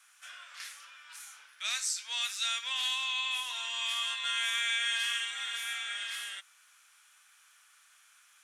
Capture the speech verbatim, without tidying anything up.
بس با زبان